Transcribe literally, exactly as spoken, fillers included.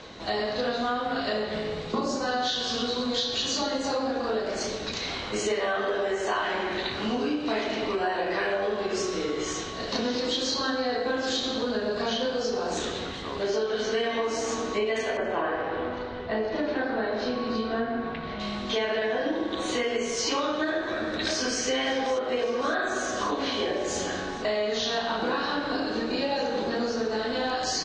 które mam poznać, że rozumiesz przesłanie całej rekolekcji. Será uma mensagem muito particular a cada um de vocês. To będzie przesłanie bardzo szczególne dla każdego z was. Nosotros vemos nesta batalha. W tym fragmencie widzimy, que Abraão seleciona seu servo de mais confiança. Że Abraham wybiera do tego zadania